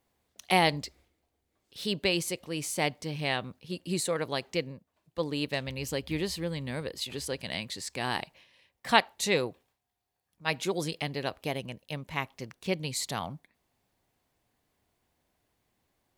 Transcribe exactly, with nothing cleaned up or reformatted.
And he basically said to him, he, he sort of like didn't believe him. And he's like, you're just really nervous. You're just like an anxious guy. Cut to, my Julesy ended up getting an impacted kidney stone.